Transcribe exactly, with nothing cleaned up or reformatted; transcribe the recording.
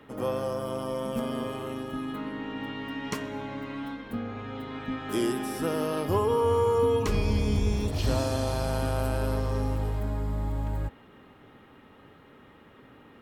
But it's a holy child.